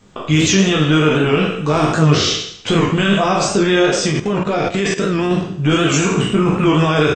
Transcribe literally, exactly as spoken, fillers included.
Geçen yıl döredilmen Galkınış Türkmen Avstriya Simfonik Orkestrinin dörecülük üstünlüklerini ayret